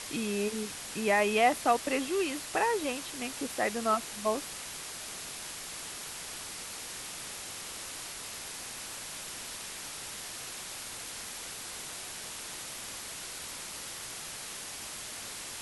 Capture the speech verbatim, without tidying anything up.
E, e aí é só o prejuízo pra gente, né? Que sai do nosso bolso.